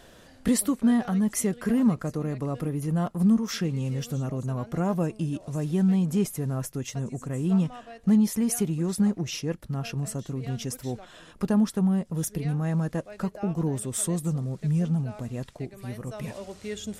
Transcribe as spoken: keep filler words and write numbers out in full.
Преступная аннексия Крыма, которая была проведена в нарушение международного права, и военные действия на Восточной Украине нанесли серьезный ущерб нашему сотрудничеству, потому что мы воспринимаем это как угрозу созданному мирному порядку в Европе.